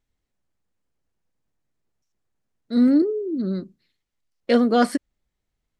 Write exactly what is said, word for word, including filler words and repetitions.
Hum, eu não gosto.